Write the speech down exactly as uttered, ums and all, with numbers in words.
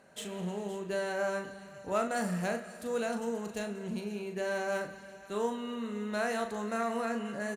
شهودا ومهدت له تمهيدا ثم يطمع أن